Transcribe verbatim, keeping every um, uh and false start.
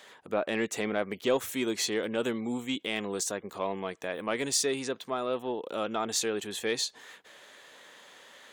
about entertainment. I have Miguel Felix here, another movie analyst, I can call him like that. Am I going to say he's up to my level? Uh, not necessarily to his face.